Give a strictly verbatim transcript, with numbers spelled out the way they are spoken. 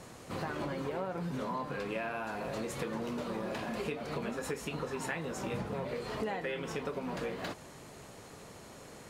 Tan mayor. No, pero ya en este mundo, ya, que comencé hace cinco o seis años y es como que claro. Me siento como que